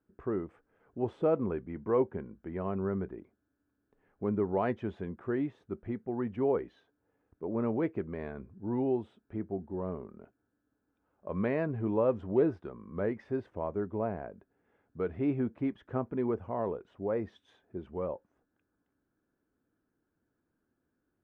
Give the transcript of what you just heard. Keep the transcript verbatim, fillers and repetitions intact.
proof will suddenly be broken beyond remedy. When the righteous increase, the people rejoice, but when a wicked man rules, people groan. A man who loves wisdom makes his father glad, but he who keeps company with harlots wastes his wealth.